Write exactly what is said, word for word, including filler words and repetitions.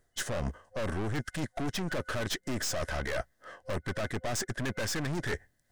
Form और रोहित की coaching का खर्च एक साथ आ गया और पिता के पास इतने पैसे नहीं थे।